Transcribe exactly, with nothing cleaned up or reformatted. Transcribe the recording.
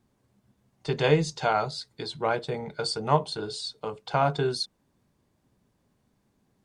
Today's task is writing a synopsis of Tata's